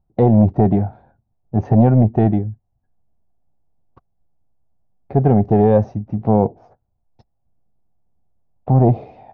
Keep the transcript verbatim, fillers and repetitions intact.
El misterio. El señor misterio. ¿Qué otro misterio era así, tipo... Por ej-